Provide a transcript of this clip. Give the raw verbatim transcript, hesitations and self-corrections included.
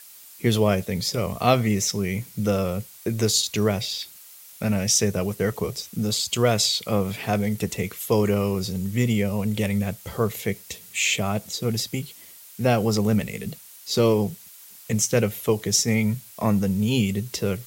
Here's why I think so. Obviously, the the stress, and I say that with air quotes, the stress of having to take photos and video and getting that perfect shot, so to speak, that was eliminated. So instead of focusing on the need to